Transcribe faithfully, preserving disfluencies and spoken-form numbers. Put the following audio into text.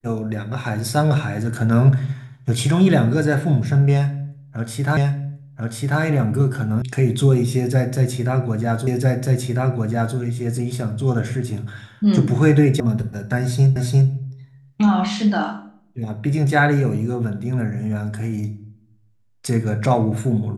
有两个孩子、三个孩子，可能有其中一两个在父母身边，然后其他，然后其他一两个可能可以做一些在在其他国家做一些在在其他国家做一些自己想做的事情，就不嗯，会对这么的担心担心，啊，是的。对吧？毕竟家里有一个稳定的人员可以这个照顾父母。